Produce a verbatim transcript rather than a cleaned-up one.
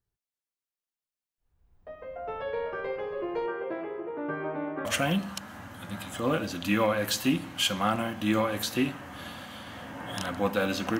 Train, I think you call it. It's a Dior X T, Shimano Dior X T, and I bought that as a grip